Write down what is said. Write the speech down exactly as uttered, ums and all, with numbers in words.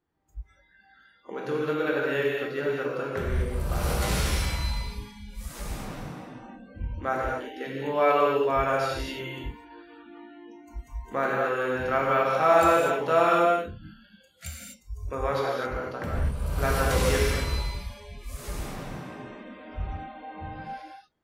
Cometemos grande la cantidad de expectativas derrotantes que vale, aquí tengo algo para si... Vale, vale, entrar Valhalla, total... Pues vamos a hacer cartas. Plata por diez.